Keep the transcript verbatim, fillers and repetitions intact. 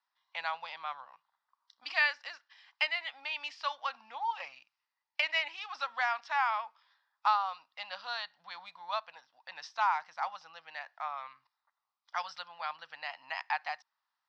And I went in my room. Because it's, and then it made me so annoyed. And then he was around town, um, in the hood where we grew up in the, in the style, because I wasn't living at, um, I was living where I'm living at, at that